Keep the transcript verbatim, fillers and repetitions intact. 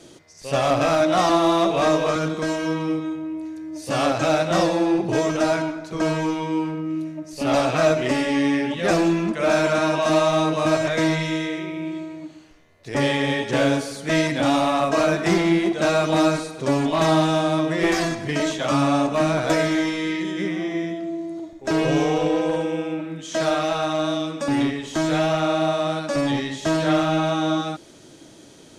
सहना भवतु सहनौ भुनक्तु सह वीर्यं करवावहै तेजस्विनावधीतमस्तु मा विद्विषावहै।